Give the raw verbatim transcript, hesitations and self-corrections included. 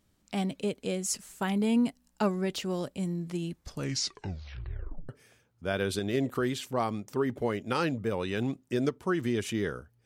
And it is finding a ritual in the place of. That is an increase from three point nine billion dollars in the previous year.